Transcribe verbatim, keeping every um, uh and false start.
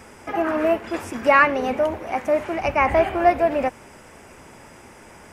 लेकिन उन्हें कुछ ज्ञान नहीं है। तो अच्छा स्कूल एक ऐसा स्कूल है जो निरक्षर